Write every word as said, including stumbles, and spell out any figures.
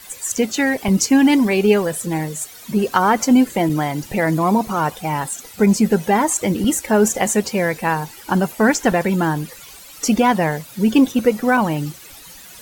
Stitcher and TuneIn Radio listeners, the Odd to Newfoundland Paranormal Podcast brings you the best in East Coast esoterica on the first of every month. Together, we can keep it growing.